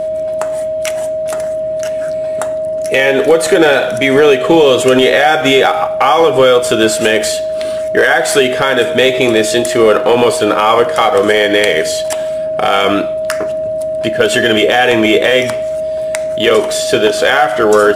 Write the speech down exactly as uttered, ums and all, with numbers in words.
And what's going to be really cool is when you add the olive oil to this mix, you're actually kind of making this into an almost an avocado mayonnaise, um, because you're going to be adding the egg yolks to this afterwards.